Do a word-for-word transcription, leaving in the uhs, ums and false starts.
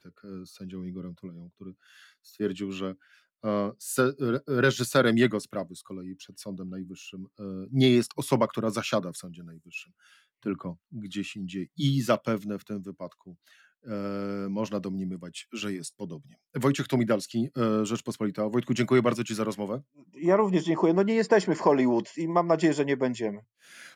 tak z sędzią Igorem Tuleją, który stwierdził, że reżyserem jego sprawy z kolei przed Sądem Najwyższym nie jest osoba, która zasiada w Sądzie Najwyższym, tylko gdzieś indziej i zapewne w tym wypadku e, można domniemywać, że jest podobnie. Wojciech Tomidalski, e, Rzeczpospolita. Wojtku, dziękuję bardzo Ci za rozmowę. Ja również dziękuję. No nie jesteśmy w Hollywood i mam nadzieję, że nie będziemy.